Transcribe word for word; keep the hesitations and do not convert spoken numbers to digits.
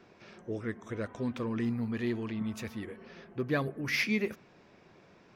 o che, che raccontano le innumerevoli iniziative. Dobbiamo uscire